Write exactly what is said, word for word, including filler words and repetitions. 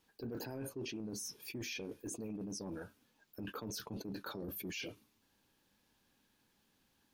The botanical genus "Fuchsia" is named in his honor, and consequently the color fuchsia.